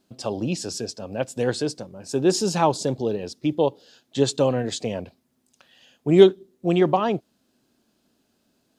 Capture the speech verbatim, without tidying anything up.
to lease a system. That's their system. I said, this is how simple it is. People just don't understand. When you're, when you're buying,